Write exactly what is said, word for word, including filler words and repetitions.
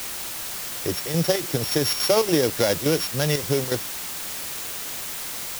Its intake consists solely of graduates, many of whom